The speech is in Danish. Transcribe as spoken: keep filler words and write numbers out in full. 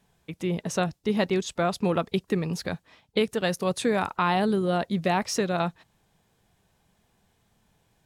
Det, altså, det her det er jo et spørgsmål om ægte mennesker. Ægte restauratører, ejerledere, iværksættere,